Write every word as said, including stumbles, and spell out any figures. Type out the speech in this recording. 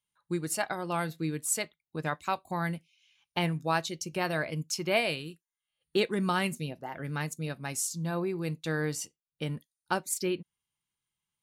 We would set our alarms. We would sit with our popcorn and watch it together. And today, it reminds me of that. It reminds me of my snowy winters in upstate